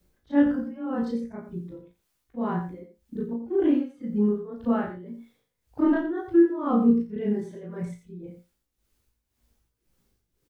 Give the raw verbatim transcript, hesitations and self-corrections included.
ce alcătuiau acest capitol. Poate, după cum reiese din următoarele, condamnatul nu a avut vreme să le mai scrie.